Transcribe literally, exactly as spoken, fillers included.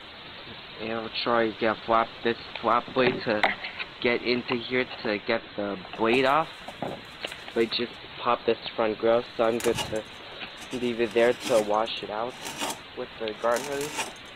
And I'll try to get flap this flap blade to get into here to get the blade off. But just pop this front grill, so I'm good to leave it there to wash it out with the garden hose.